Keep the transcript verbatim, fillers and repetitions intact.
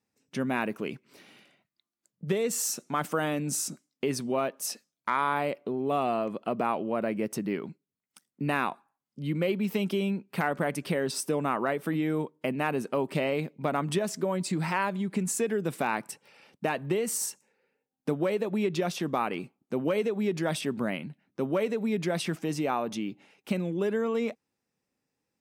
dramatically. This, my friends, is what I love about what I get to do. Now, you may be thinking chiropractic care is still not right for you, and that is okay, but I'm just going to have you consider the fact that this, the way that we adjust your body, the way that we address your brain, the way that we address your physiology can literally